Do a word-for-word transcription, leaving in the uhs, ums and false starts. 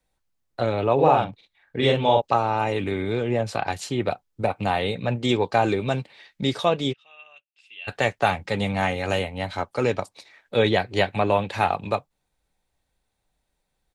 เอ่อระหว่างเรียนมปลายหรือเรียนสายอาชีพอะแบบไหนมันดีกว่ากันหรือมันมีข้อดีข้อเสียแตกต่างกันยังไงอะไรอย่างเงี้ยครับก็เลยแบบเอออยากอยากมาลองถามแบบ